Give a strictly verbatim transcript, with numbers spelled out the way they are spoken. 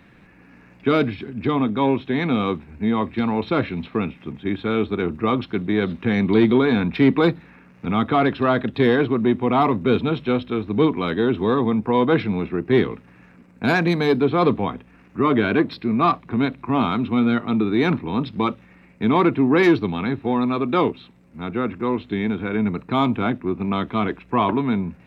Judge Jonah Goldstein of New York General Sessions, for instance, he says that if drugs could be obtained legally and cheaply, the narcotics racketeers would be put out of business just as the bootleggers were when Prohibition was repealed. And he made this other point. Drug addicts do not commit crimes when they're under the influence, but in order to raise the money for another dose. Now, Judge Goldstein has had intimate contact with the narcotics problem in